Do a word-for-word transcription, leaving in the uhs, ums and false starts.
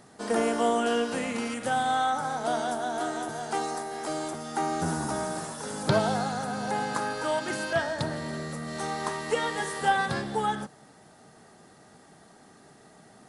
Que volvida cuando mister tienes tan